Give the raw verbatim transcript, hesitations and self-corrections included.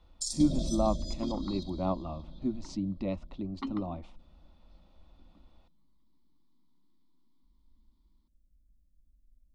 Who has loved cannot live without love. Who has seen death clings to life.